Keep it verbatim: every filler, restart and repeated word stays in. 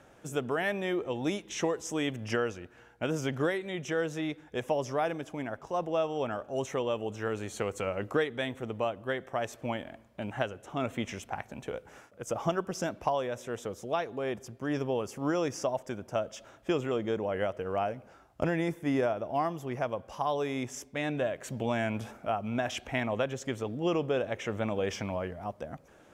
This is the brand new Elite short sleeve jersey. Now this is a great new jersey. It falls right in between our club level and our ultra level jersey, so it's a great bang for the buck, great price point, and has a ton of features packed into it. It's one hundred percent polyester, so it's lightweight, it's breathable, it's really soft to the touch. Feels really good while you're out there riding. Underneath the, uh, the arms, we have a poly spandex blend uh, mesh panel. That just gives a little bit of extra ventilation while you're out there.